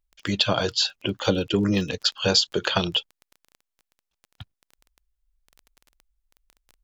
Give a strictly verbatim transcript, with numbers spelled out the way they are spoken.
später als "The Caledonian Express" bekannt.